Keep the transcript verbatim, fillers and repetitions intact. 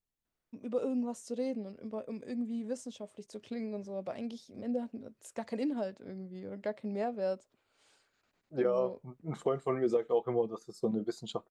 um über irgendwas zu reden und über, um irgendwie wissenschaftlich zu klingen und so. Aber eigentlich am Ende hat es gar keinen Inhalt irgendwie oder gar keinen Mehrwert. Ja, Also, ein Freund von mir sagt auch immer, dass es so eine Wissenschaft